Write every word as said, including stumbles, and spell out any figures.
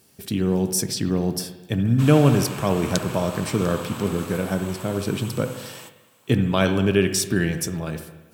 fifty-year-old, sixty-year-old, and no one is probably hyperbolic. I'm sure there are people who are good at having these conversations, but in my limited experience in life,